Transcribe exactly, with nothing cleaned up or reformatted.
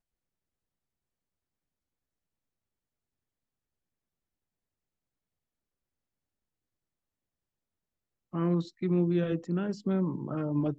हाँ, उसकी मूवी आई थी ना इसमें, अ,